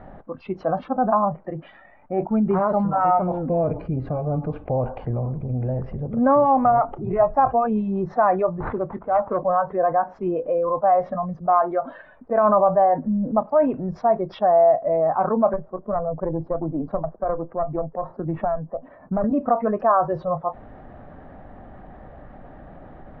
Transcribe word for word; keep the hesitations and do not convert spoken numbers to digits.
sporcizia lasciata da altri. E quindi ah, insomma sono, sono sporchi, sono tanto sporchi loro, gli inglesi no, ma in realtà poi sai, io ho vissuto più che altro con altri ragazzi europei se non mi sbaglio, però no vabbè, ma poi sai che c'è, eh, a Roma per fortuna non credo sia così, insomma spero che tu abbia un posto decente, ma lì proprio le case sono fatte